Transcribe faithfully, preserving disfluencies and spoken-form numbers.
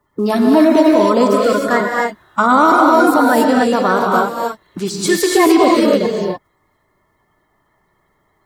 ഞങ്ങളുടെ കോളേജ് തുറക്കാൻ ആറ് മാസം വൈകുമെന്ന വാർത്ത വിശ്വസിക്കാനേ പറ്റുന്നില്ല.